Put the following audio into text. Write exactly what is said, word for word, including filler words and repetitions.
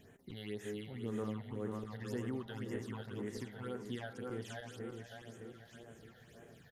és úgy gondolom, hogy ez egy jó döntés a részükről, kiálltak és